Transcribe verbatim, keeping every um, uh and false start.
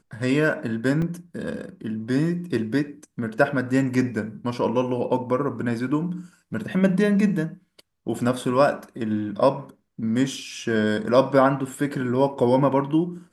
هي البنت آه، البيت البيت مرتاح ماديا جدا، ما شاء الله، الله اكبر، ربنا يزيدهم، مرتاحين ماديا جدا. وفي نفس الوقت الاب مش آه، الاب عنده الفكر اللي هو القوامة برضو،